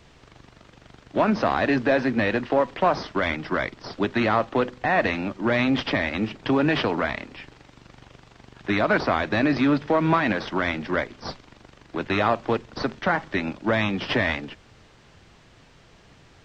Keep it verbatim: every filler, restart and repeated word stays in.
One side is designated for plus range rates, with the output adding range change to initial range. The other side then is used for minus range rates, with the output subtracting range change